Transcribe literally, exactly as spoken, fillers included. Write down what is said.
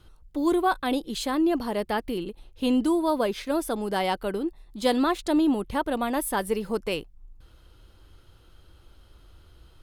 पूर्व आणि ईशान्य भारतातील हिंदू व वैष्णव समुदायाकडून जन्माष्टमी मोठ्या प्रमाणात साजरी होते.